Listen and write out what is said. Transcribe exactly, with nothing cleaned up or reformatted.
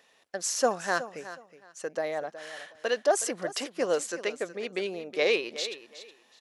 I'm so happy, said Diana, but it does seem ridiculous to think of me being engaged.